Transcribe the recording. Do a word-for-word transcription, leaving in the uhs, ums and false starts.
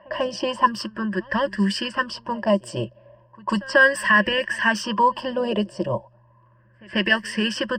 한 시 삼십 분부터 두 시 삼십 분까지 구천사백사십오 킬로헤르츠로 새벽 세 시부터